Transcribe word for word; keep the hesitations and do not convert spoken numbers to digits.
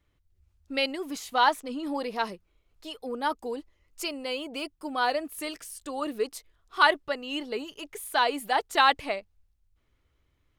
ਮੈਨੂੰ ਵਿਸ਼ਵਾਸ ਨਹੀਂ ਹੋ ਰਿਹਾ ਹੈ ਕੀ ਉਨ੍ਹਾਂ ਕੋਲ ਚੇਨੱਈ ਦੇ ਕੁਮਾਰਨ ਸਿਲਕਸ ਸਟੋਰ ਵਿੱਚ ਹਰ ਪਨੀਰ ਲਈ ਇੱਕ ਸਾਇਜ਼ ਦਾ ਚਾਰਟ ਹੈ।